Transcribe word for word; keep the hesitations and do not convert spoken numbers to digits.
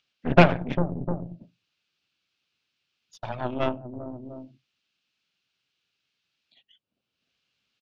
سبحان الله الله الله.